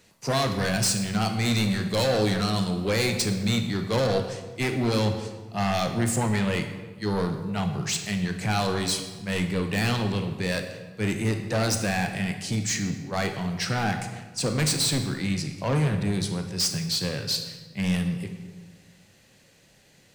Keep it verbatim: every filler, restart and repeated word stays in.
progress and you're not meeting your goal, you're not on the way to meet your goal, it will uh, reformulate your numbers, and your calories may go down a little bit, but it, it does that and it keeps you right on track. So it makes it super easy. All you gotta do is what this thing says. And if